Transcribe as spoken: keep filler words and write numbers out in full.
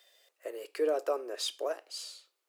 and he could have done the splits.